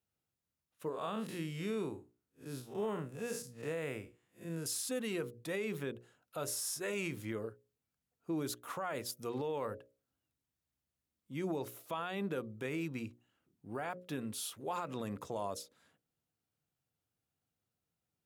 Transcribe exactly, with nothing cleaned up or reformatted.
For unto you is born this day in the city of David a Savior, who is Christ the Lord. You will find a baby wrapped in swaddling cloths